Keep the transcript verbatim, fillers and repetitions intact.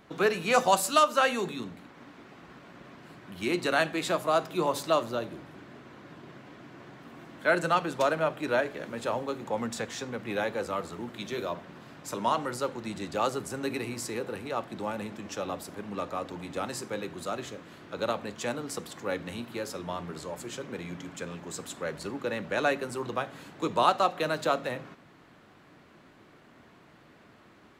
तो फिर ये हौसला अफजाई होगी उनकी, ये जराइम पेशा अफराद की हौसला अफजाई होगी। खैर जनाब, इस बारे में आपकी राय क्या है? मैं चाहूँगा कि कमेंट सेक्शन में अपनी राय का इज़हार ज़रूर कीजिएगा। आप सलमान मिर्ज़ा को दीजिए इजाज़त। ज़िंदगी रही, सेहत रही, आपकी दुआएं नहीं तो इंशाल्लाह आपसे फिर मुलाकात होगी। जाने से पहले गुजारिश है, अगर आपने चैनल सब्सक्राइब नहीं किया सलमान मिर्ज़ा ऑफिशियल, मेरे यूट्यूब चैनल को सब्सक्राइब ज़रूर करें, बेल आइकन ज़रूर दबाएँ। कोई बात आप कहना चाहते हैं